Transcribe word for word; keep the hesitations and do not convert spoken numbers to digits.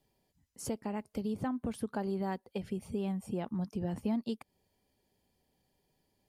Se caracterizan por su calidad, eficiencia, motivación y